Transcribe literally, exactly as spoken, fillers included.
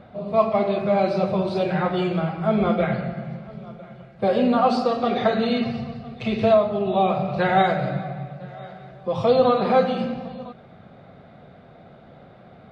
فقد فاز فوزا عظيما. أما بعد، فإن أصدق الحديث كتاب الله تعالى، وخير الهدي